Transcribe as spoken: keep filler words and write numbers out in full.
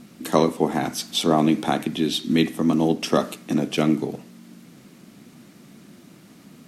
colorful hats surrounding packages made from an old truck in a jungle.